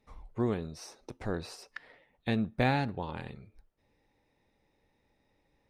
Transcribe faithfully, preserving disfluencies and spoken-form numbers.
ruins the purse, and bad wine